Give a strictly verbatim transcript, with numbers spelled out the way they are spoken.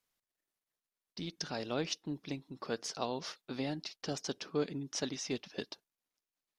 Die drei Leuchten blinken kurz auf, während die Tastatur initialisiert wird.